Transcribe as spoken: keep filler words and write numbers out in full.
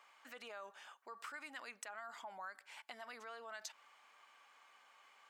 video, we're proving that we've done our homework and that we really want to